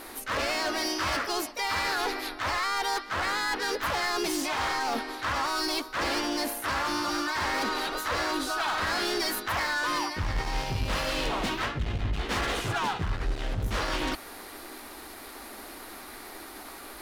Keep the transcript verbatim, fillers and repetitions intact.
Wearing nickels down, got a problem, tell me now. Only thing that's on my mind is who's around this town tonight.